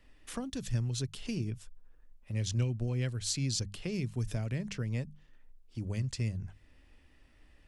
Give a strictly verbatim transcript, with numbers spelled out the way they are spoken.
In front of him was a cave, and as no boy ever sees a cave without entering it, he went in.